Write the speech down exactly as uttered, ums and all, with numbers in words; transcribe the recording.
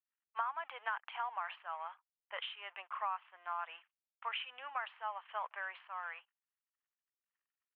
Mama did not tell Marcella that she had been cross and naughty, for she knew Marcella felt very sorry.